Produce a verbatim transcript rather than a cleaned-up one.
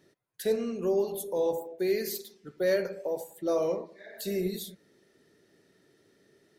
Thin rolls of paste prepared of flour, cheese,